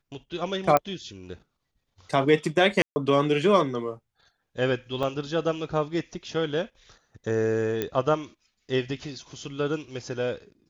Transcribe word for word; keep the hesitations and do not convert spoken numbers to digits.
Mutlu ama Ka- mutluyuz şimdi. kavga ettik derken dolandırıcı olan mı? Evet, dolandırıcı adamla kavga ettik. Şöyle, eee, adam evdeki kusurların mesela